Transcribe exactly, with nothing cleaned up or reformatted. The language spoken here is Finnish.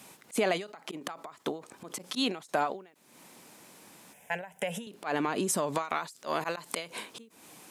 siellä jotakin tapahtuu, mutta se kiinnostaa unen. Hän lähtee hiippailemaan isoon varastoon, hän lähtee hiippailemaan